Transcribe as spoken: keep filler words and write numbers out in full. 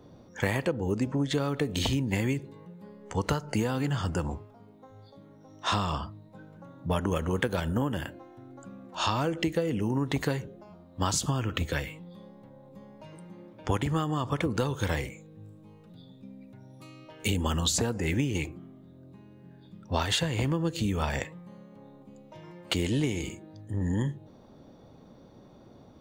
රැට බෝධි පූජාවට ගිහින් නැවිත් පොතක් තියාගෙන හදමු. හා බඩු අඩුවට ගන්න ඕන. හාල් ටිකයි ලූණු ටිකයි මස් මාළු ටිකයි. පොඩි මාමා අපට උදව් කරයි. ඒ මනුස්සයා දෙවියෙක්. වාෂා එහෙමම කීවාය. කෙල්ලේ හ්ම්